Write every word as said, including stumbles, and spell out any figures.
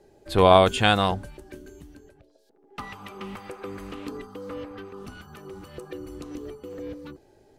to our channel.